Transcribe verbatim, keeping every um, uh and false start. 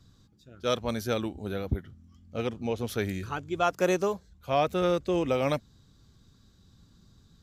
अच्छा, चार पानी से आलू हो जाएगा फिट, अगर मौसम सही है। खाद की बात करें तो खाद तो लगाना